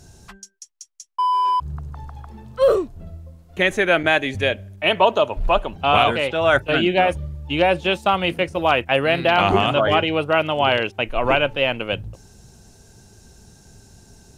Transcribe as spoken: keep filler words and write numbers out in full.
Can't say that I'm mad that he's dead. And both of them. Fuck them. Uh, wow. Okay. Still our so you guys, you guys just saw me fix the light. I ran down uh-huh. and the body was around the wires, like uh, right at the end of it.